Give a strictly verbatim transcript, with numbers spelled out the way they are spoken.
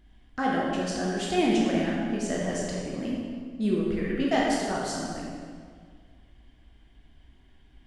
"I don't just understand you, Anna," he said hesitatingly. "You appear to be vexed about something."